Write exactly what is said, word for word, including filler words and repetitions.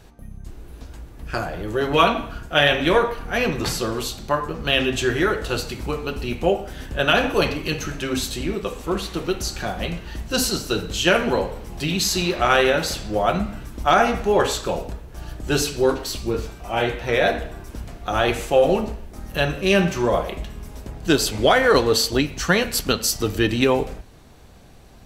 Hi everyone, I am York. I am the Service Department Manager here at Test Equipment Depot, and I'm going to introduce to you the first of its kind. This is the General D C I S one Eye Borescope. This works with iPad, iPhone, and Android. This wirelessly transmits the video